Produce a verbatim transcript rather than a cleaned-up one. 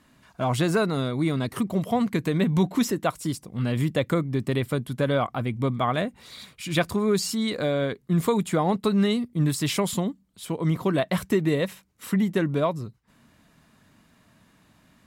Alors Jason, euh, oui, on a cru comprendre que tu aimais beaucoup cet artiste. On a vu ta coque de téléphone tout à l'heure avec Bob Marley. J'ai retrouvé aussi euh, une fois où tu as entonné une de ses chansons sur, au micro de la R T B F, Three Little Birds.